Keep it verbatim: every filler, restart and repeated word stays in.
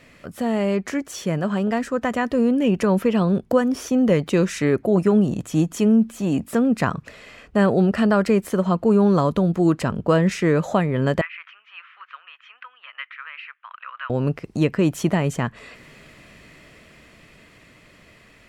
在之前的话，应该说大家对于内政非常关心的就是雇佣以及经济增长。那我们看到这次的话，雇佣劳动部长官是换人了，但是经济副总理金东延的职位是保留的，我们也可以期待一下